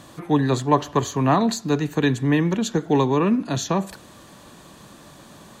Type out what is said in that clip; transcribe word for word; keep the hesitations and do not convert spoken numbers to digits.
Recull els blogs personals de diferents membres que col·laboren a Softcatalà.